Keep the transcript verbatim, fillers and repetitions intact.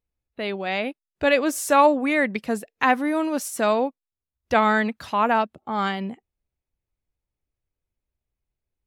Fei Wei. But it was so weird because everyone was so darn caught up on